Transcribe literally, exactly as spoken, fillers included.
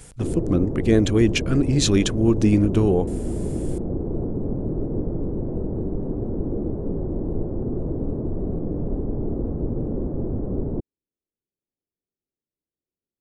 The footman began to edge uneasily toward the inner door.